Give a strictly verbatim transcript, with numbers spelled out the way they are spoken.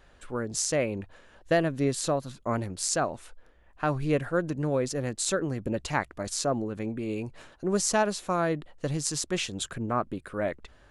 were insane, then of the assault on himself, how he had heard the noise and had certainly been attacked by some living being, and was satisfied that his suspicions could not be correct.